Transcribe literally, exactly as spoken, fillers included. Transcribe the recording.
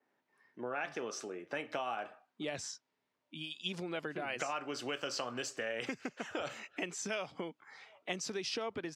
Miraculously. Thank God. Yes. E- evil never dies. God was with us on this day. and so and so they show up at his